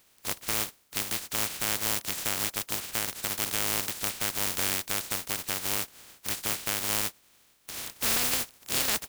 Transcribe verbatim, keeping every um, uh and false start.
Biztonságtartóság szempontjából, biztonság van, bevétel szempontjából biztonság van. Meg egy élet